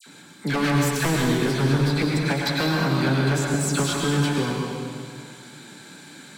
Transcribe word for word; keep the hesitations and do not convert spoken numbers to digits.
Going steady is a limiting factor on the adolescent's social ritual.